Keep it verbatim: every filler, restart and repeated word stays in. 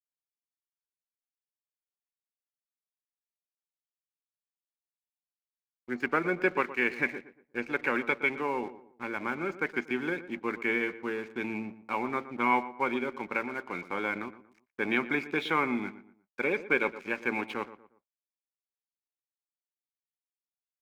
Principalmente porque es lo que ahorita tengo a la mano, está accesible y porque, pues, en aún no no he podido comprarme una consola, ¿no? Tenía un PlayStation tres, pero, pues, ya hace mucho.